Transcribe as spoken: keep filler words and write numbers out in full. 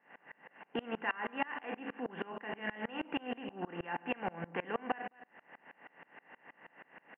In Italia è diffuso occasionalmente in Liguria, Piemonte, Lombardia.